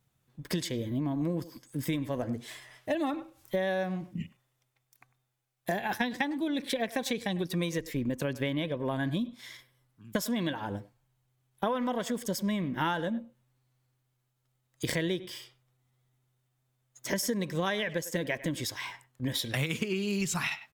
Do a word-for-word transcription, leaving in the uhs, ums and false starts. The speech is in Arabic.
بكل شيء يعني ما مو ثيم فضل عندي. المهم خلينا خلينا نقول لك اكثر شيء خلينا نقول تميزت فيه مترويدفانيا قبل لا ننهي. تصميم العالم. اول مره اشوف تصميم عالم يخليك تحس انك ضايع بس قاعد تمشي صح بنفس الوقت. اي صح